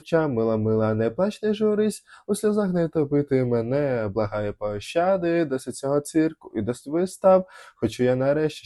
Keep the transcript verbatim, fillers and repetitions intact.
Ча, мила, мила, не плач, не журись, у сльозах не топити мене, благає пощади, досить цього цирку і досить вистав, хочу я нарешті